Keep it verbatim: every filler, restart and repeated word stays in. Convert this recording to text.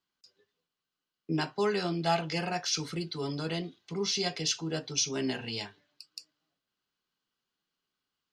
Napoleondar Gerrak sufritu ondoren, Prusiak eskuratu zuen herria.